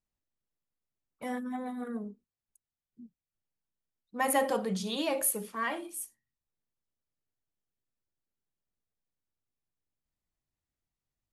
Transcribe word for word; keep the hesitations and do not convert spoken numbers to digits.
Ah, mas é todo dia que você faz?